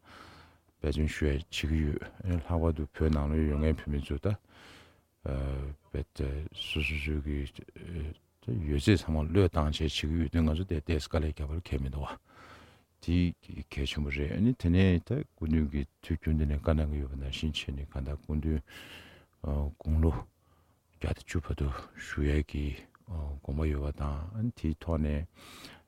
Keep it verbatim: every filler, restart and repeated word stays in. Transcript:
배준学几个月，他我都票拿了用眼片面做的，呃，别的说是这个呃，这有些什么略当些几个月，那个是在在斯卡来开发开面的话，第开全部是，你天天在国内个推荐的那个那个有那新鲜的，看到国内呃公路，家的主跑都需要个呃，公务有个当，你提团呢。